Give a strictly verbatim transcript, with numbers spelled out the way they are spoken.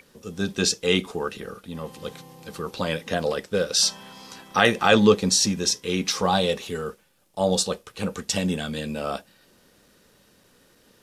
this A chord here, you know, like if we were playing it kind of like this, I, I look and see this A triad here, almost like kind of pretending I'm in, uh,